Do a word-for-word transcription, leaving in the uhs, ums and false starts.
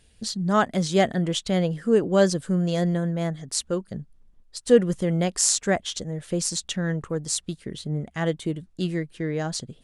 not as yet understanding who it was of whom the unknown man had spoken, stood with their necks stretched and their faces turned toward the speakers in an attitude of eager curiosity.